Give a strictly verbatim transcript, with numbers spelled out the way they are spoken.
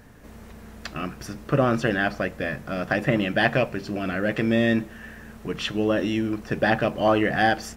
Um, put on certain apps like that. Uh, Titanium Backup is one I recommend, which will let you to back up all your apps